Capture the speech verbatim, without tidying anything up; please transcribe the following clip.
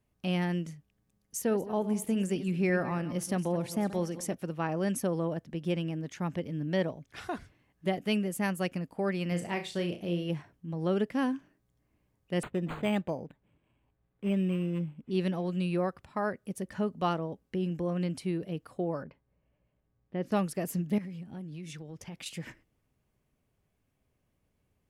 And so all these things that you hear on Istanbul are samples except for the violin solo at the beginning and the trumpet in the middle. That thing that sounds like an accordion is actually a melodica that's been sampled. In the Even Old New York part, it's a Coke bottle being blown into a chord. That song's got some very unusual texture.